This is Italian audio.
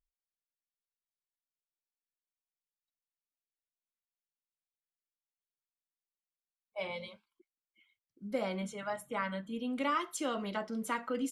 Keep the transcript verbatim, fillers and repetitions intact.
Bene. Bene, Sebastiano, ti ringrazio, mi hai dato un sacco di